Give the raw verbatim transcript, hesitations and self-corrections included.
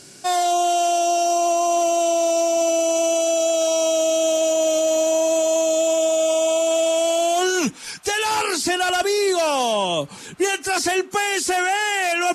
Del Arsenal, amigo. Mientras el P S V lo